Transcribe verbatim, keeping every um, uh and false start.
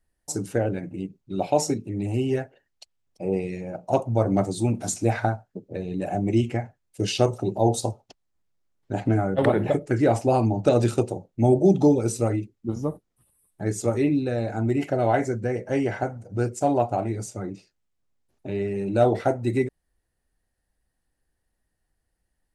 حاصل فعلا ايه اللي حاصل؟ ان هي آه، اكبر مخزون اسلحه آه، لامريكا في الشرق الاوسط. احنا بقى اول لا. الحته دي اصلها المنطقه دي خطره موجود جوه اسرائيل. بالظبط. اسرائيل آه، امريكا لو عايزه تضايق اي حد بتسلط عليه اسرائيل. آه، لو حد جه